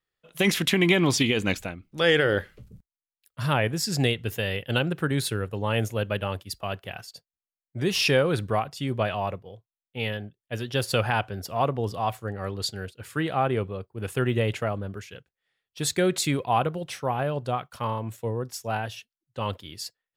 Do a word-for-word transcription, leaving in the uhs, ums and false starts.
Thanks for tuning in. We'll see you guys next time. Later. Hi, this is Nate Bethea, and I'm the producer of the Lions Led by Donkeys podcast. This show is brought to you by Audible, and as it just so happens, Audible is offering our listeners a free audiobook with a thirty-day trial membership. Just go to audibletrial.com forward slash donkeys